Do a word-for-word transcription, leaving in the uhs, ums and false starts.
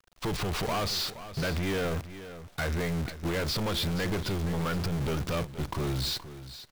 for, for, for us that year, I think we had so much negative momentum built up because